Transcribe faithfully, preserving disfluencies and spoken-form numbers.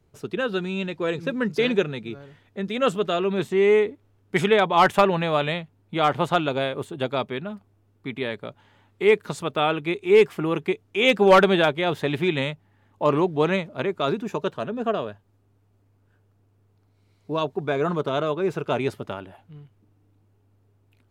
होती ना, ज़मीन एक्वायरिंग सब मेंटेन करने की, इन तीनों अस्पतालों में से पिछले अब आठ साल होने वाले हैं, या आठवां साल लगा है उस जगह पे ना पीटीआई का, एक अस्पताल के एक फ्लोर के एक वार्ड में जाके आप सेल्फी लें और लोग बोलें अरे काजी तू शौकत थाना में खड़ा हुआ है। वो आपको बैकग्राउंड बता रहा होगा ये सरकारी अस्पताल है।